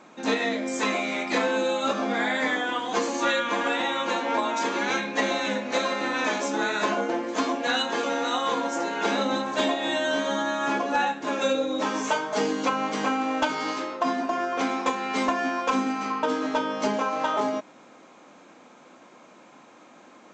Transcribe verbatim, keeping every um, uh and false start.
Dixie girl around, sitting around and watching the Indian guys smile. Nothing lost and nothing left to lose.